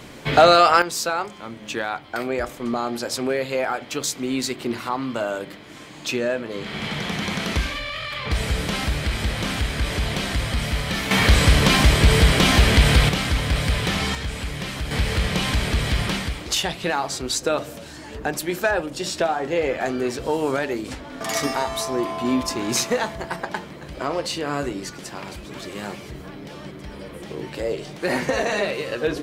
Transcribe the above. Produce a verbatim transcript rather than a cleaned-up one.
Hello, I'm Sam. I'm Jack. And we are from Malmsatz, and we're here at Just Music in Hamburg, Germany. Checking out some stuff. And to be fair, we've just started here and there's already some absolute beauties. How much are these guitars, bloody hell? Okay. Yeah,